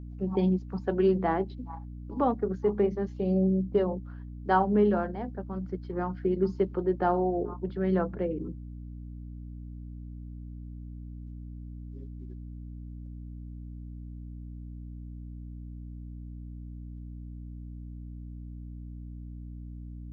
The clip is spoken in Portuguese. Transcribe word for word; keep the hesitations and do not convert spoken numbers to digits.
quem tem responsabilidade. Bom que você pensa assim, então, dar o melhor, né? Para quando você tiver um filho, você poder dar o, o de melhor para ele.